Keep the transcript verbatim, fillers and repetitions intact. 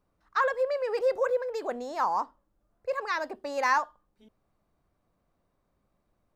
เอาแล้วพี่ไม่มีวิธีพูดที่มันดีกว่านี้หรอพี่ทำงานมากี่ปีแล้ว